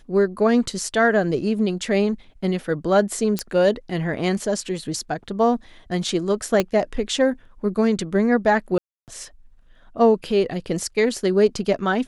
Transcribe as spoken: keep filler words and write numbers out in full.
We're going to start on the evening train, and if her blood seems good and her ancestors respectable, and she looks like that picture, we're going to bring her back with us. Oh, Kate, I can scarcely wait to get my